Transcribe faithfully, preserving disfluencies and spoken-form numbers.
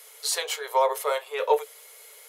Century Vibraphone here, over...